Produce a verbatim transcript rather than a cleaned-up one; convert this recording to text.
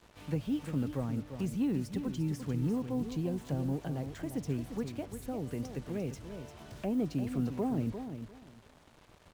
The heat from the brine is used to produce renewable geothermal electricity, which gets sold into the grid. Energy from the brine